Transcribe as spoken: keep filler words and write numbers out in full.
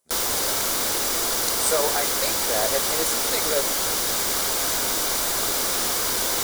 So I think that, and, and it's something that